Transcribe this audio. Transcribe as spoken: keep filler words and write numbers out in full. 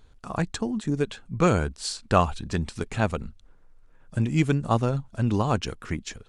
I told you that birds darted into the cavern, and even other and larger creatures.